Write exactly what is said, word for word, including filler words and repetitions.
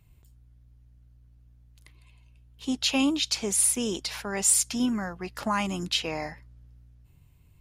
He changed his seat for a steamer reclining chair.